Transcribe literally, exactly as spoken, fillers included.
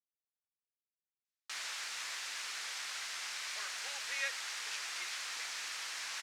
Or a pulpit.